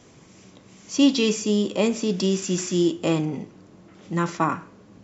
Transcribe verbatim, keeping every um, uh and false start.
C J C N C D C C and Nafa